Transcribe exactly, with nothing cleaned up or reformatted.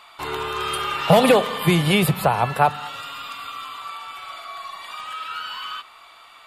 หงส์หยก วี ยี่สิบสาม ครับ